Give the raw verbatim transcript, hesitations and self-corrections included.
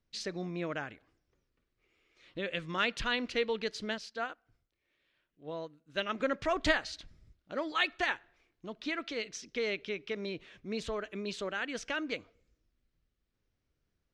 según mi horario. If my timetable gets messed up, well, then I'm going to protest. I don't like that. No quiero que, que, que, que mi, mis, hor- mis horarios cambien.